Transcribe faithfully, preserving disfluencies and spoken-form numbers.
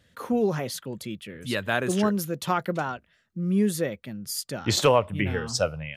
cool high school teachers. Yeah, that is the true. ones that talk about music and stuff. You still have to be you know? here at seven a.m.